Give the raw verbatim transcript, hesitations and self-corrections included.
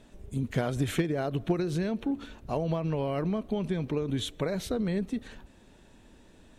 Em caso de feriado, por exemplo, há uma norma contemplando expressamente